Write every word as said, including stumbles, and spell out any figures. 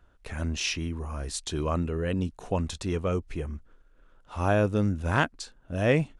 Can she rise to under any quantity of opium? Higher than that, eh?